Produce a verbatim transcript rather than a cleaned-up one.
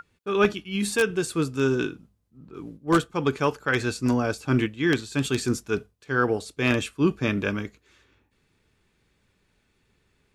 Like you said, this was the, the worst public health crisis in the last hundred years, essentially since the terrible Spanish flu pandemic.